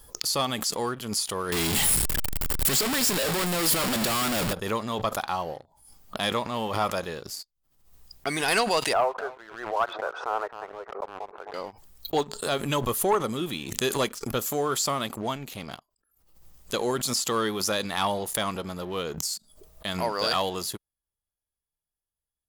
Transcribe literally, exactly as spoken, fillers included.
Sonic's origin story. For some reason, everyone knows about Madonna, but they don't know about the owl. I don't know how that is. I mean, I know about the owl because we rewatched that Sonic thing like a month ago. Well, uh, no, before the movie, the, like before Sonic one came out, the origin story was that an owl found him in the woods, and oh, really? the owl is who.